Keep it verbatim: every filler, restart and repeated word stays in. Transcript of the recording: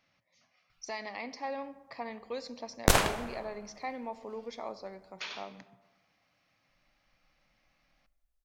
Seine Einteilung kann in Größenklassen erfolgen, die allerdings keine morphologische Aussagekraft haben.